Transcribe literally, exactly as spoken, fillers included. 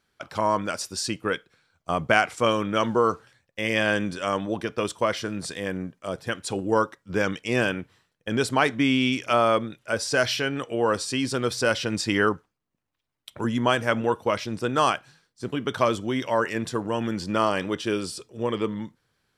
dot com. That's the secret uh, Bat phone number. And um, we'll get those questions and attempt to work them in. And this might be um, a session or a season of sessions here where you might have more questions than not, simply because we are into Romans nine, which is one of the